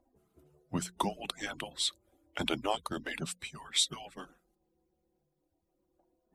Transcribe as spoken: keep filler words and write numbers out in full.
with gold handles and a knocker made of pure silver.